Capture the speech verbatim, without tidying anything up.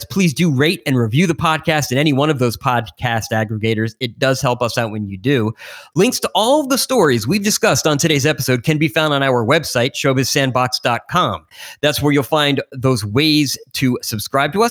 please do rate and review the podcast in any one of those podcast aggregators. It does help us out when you do. Links to all of the stories we've discussed on today's episode can be found on our website, showbiz sandbox dot com. That's where you'll find those ways to subscribe to us.